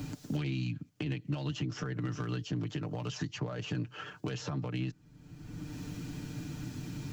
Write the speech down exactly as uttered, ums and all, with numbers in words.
we, in acknowledging freedom of religion, we do not want a situation where somebody is